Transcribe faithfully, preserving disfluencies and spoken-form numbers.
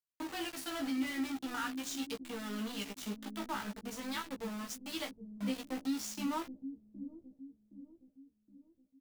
con quelli che sono degli elementi magici e più onirici, tutto quanto disegnato con uno stile delicatissimo